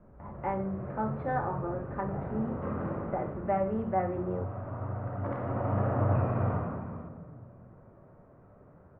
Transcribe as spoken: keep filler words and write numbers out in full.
and culture of a country that's very, very new.